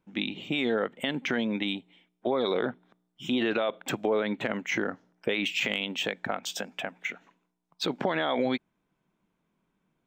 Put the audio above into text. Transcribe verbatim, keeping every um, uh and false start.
be here of entering the boiler, heat it up to boiling temperature, phase change at constant temperature. So point out when we